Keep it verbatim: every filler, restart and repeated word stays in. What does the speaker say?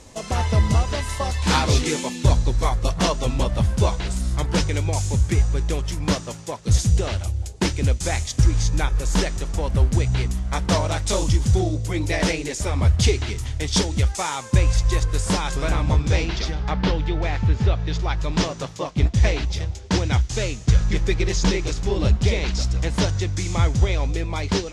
About the motherfuckers. I don't give a fuck about the other motherfuckers. I'm breaking them off a bit, but don't you motherfuckers stutter. In the back streets, not the sector for the wicked. I thought I told you, fool, bring that anus, I'ma kick it and show you five bass, just the size, but I'm a major. I blow your asses up just like a motherfucking pager. When I fade ya, you figure this nigga's full of gangsta, and such it be my realm in my hood.